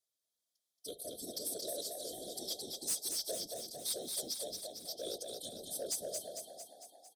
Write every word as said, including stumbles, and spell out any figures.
Der Computervergleich einheitlich durch das Bestand, Sollzustand, Weitergehen, Falls